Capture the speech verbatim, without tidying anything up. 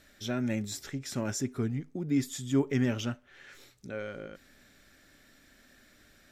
gens de l'industrie qui sont assez connus ou des studios émergents. Euh...